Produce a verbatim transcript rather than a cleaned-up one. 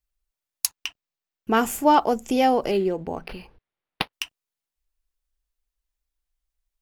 Mafua othiewo ei oboke